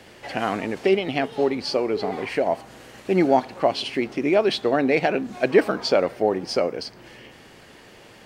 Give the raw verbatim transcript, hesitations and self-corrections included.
town, and if they didn't have forty sodas on the shelf, then you walked across the street to the other store and they had a, a different set of forty sodas.